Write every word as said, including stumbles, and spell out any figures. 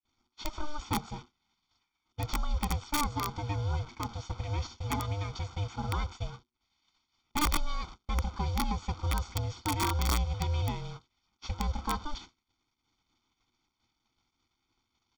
Ce frumusețe! De ce mă interesează atât de mult ca tu să primești de la mine aceste informații? Ei bine, pentru că ele se cunosc în istoria omenirii de milenii și pentru că atunci